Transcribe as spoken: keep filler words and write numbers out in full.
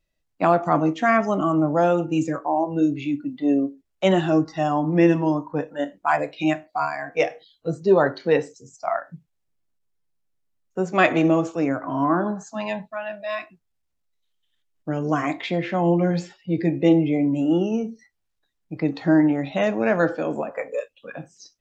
Y'all are probably traveling on the road. These are all moves you could do in a hotel, minimal equipment, by the campfire. Yeah, let's do our twist to start. This might be mostly your arms swinging front and back. Relax your shoulders. You could bend your knees. You could turn your head, whatever feels like a good twist.